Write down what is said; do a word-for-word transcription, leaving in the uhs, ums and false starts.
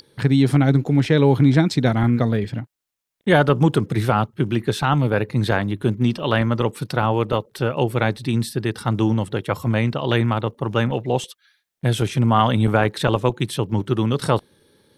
die je vanuit een commerciële organisatie daaraan kan leveren. Ja, dat moet een privaat-publieke samenwerking zijn. Je kunt niet alleen maar erop vertrouwen dat uh, overheidsdiensten dit gaan doen of dat jouw gemeente alleen maar dat probleem oplost. Hè, zoals je normaal in je wijk zelf ook iets zult moeten doen. Dat geldt